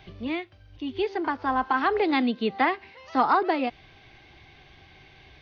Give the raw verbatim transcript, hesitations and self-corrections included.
Kiki sempat salah paham dengan Nikita soal bayar.